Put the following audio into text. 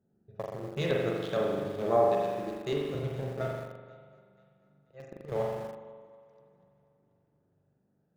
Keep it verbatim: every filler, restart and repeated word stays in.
Uma fronteira para deixar o isolar o D H T B T para encontrar S P O.